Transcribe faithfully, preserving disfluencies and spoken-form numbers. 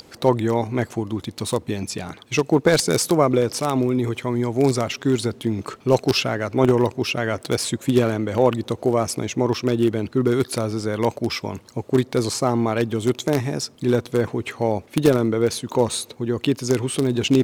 tagja megfordult itt a Szapiencián. És akkor persze ezt tovább lehet számolni, hogyha mi a vonzás körzetünk lakosságát, magyar lakosságát vesszük figyelembe, Hargita, Kovászna és Maros megyében kb. ötszázezer lakos van, akkor itt ez a szám már egy az ötvenhez, illetve hogyha figyelembe vesszük azt, hogy a kétezer-huszonegyes